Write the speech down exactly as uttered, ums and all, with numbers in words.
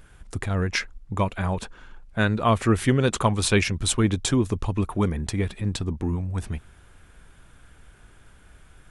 The carriage got out, and after a few minutes' conversation persuaded two of the public women to get into the brougham with me.